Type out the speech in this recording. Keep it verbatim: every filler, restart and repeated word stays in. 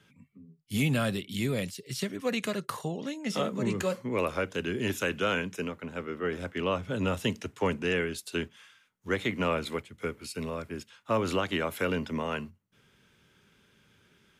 you know that you answer. Has everybody got a calling? Has everybody uh, well, got... Well, I hope they do. If they don't, they're not going to have a very happy life. And I think the point there is to recognise what your purpose in life is. I was lucky I fell into mine.